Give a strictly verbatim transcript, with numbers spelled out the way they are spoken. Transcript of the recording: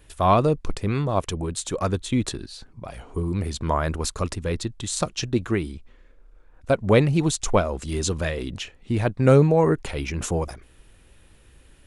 His father put him afterwards to other tutors, by whom his mind was cultivated to such a degree, that when he was twelve years of age he had no more occasion for them.